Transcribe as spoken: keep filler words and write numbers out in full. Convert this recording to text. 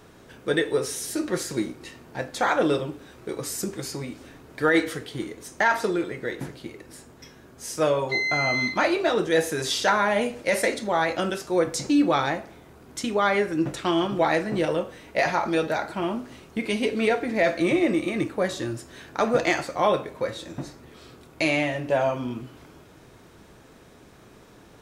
But it was super sweet. I tried a little, but it was super sweet. Great for kids. Absolutely great for kids. So um, my email address is shy, S H Y underscore T Y. T Y is in Tom, Y is in yellow, at hotmail dot com. You can hit me up if you have any, any questions. I will answer all of your questions. And um,